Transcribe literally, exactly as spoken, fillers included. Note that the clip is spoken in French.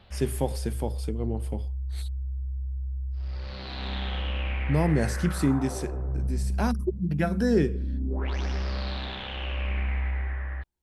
C'est fort, c'est fort, c'est vraiment fort. Non, mais à Skip, c'est une des... des- Ah, regardez!